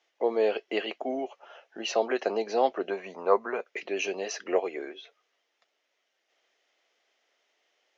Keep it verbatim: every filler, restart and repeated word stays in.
Omer Héricourt lui semblait un exemple de vie noble et de jeunesse glorieuse.